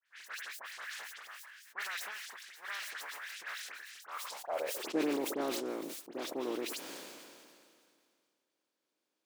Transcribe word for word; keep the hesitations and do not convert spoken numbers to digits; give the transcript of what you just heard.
Până atunci, cu siguranță vă mai fi solicitați care se relochează de acolo.